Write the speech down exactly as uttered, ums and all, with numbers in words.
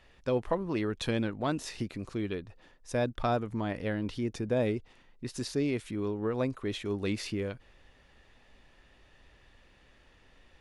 They will probably return at once, he concluded. Sad part of my errand here today is to see if you will relinquish your lease here.